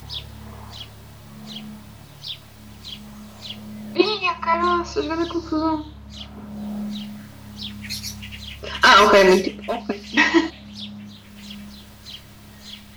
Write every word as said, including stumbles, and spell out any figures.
Ih, caraças, grande confusão. Ah, ok, muito. Ok.